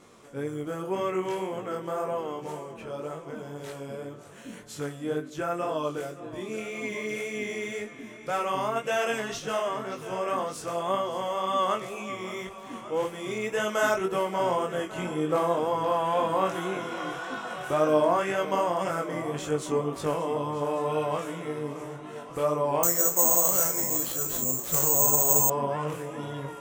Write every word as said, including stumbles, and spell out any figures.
ای به قربون مرام و کرمه سید جلال الدین برادر شاه خراسانی امید مردمان گیلانی برای ما همیشه سلطانی برای ما همیشه سلطانی